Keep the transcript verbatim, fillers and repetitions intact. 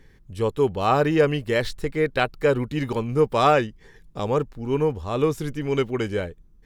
যতবারই আমি গ্যাস থেকে টাটকা রুটির গন্ধ পাই, আমার পুরনো ভালো স্মৃতি মনে পড়ে যায়।